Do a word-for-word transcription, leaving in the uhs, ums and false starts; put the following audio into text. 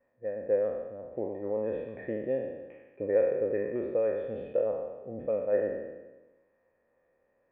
Während der Napoleonischen Kriege gewährte er dem österreichischen Staat umfangreiche